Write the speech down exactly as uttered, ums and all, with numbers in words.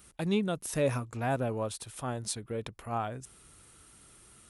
I need not say how glad I was to find so great a prize.